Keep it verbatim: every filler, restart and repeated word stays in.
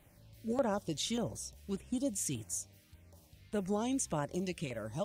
Ward off the chills with heated seats. The blind spot indicator helps